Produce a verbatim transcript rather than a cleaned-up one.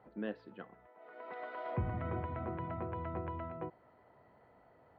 message on.